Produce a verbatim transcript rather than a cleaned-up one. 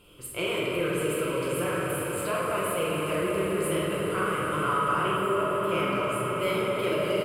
And irresistible desserts. Start by saving thirty-three percent with Prime on all body oil and candles. Then get a good